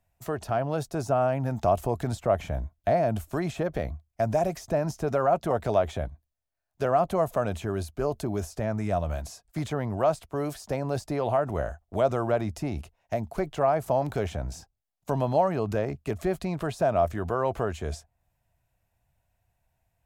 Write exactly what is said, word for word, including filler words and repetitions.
For timeless design and thoughtful construction, and free shipping, and that extends to their outdoor collection. Their outdoor furniture is built to withstand the elements, featuring rust-proof stainless steel hardware, weather-ready teak, and quick-dry foam cushions. For Memorial Day, get fifteen percent off your Burrow purchase